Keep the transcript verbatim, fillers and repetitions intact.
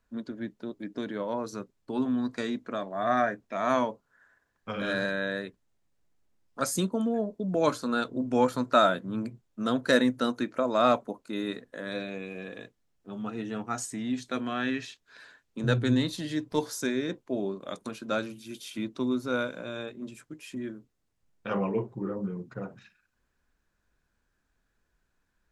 muito vitó- vitoriosa, todo mundo quer ir para lá e tal. É, É, assim como o Boston, né? O Boston tá, nin- não querem tanto ir para lá porque é, é uma região racista, mas uhum. independente de torcer, pô, a quantidade de títulos é, é indiscutível. É uma loucura mesmo, cara.